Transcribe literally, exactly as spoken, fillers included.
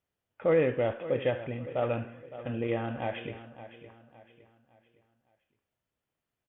Choreographed by Jacqueline Fallon and Leanne Ashley.